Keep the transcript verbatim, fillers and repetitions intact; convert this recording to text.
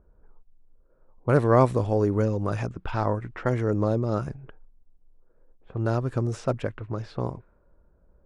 Whatever of the holy realm I had the power to treasure in my mind shall now become the subject of my song.